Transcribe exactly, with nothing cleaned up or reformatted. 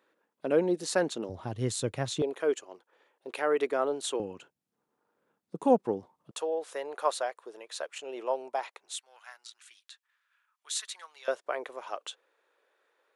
and only the sentinel had his Circassian coat on, and carried a gun and sword. The corporal, a tall, thin Cossack with an exceptionally long back and small hands and feet, was sitting on the earth bank of a hut.